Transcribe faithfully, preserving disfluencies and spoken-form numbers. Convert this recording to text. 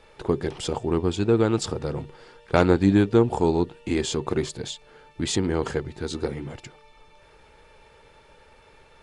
თქვა გემსახურებაზე და განაცხადა, რომ განადიდებდა მხოლოდ იესო ქრისტეს, ვისი მეოხებითაც გაიმარჯვა.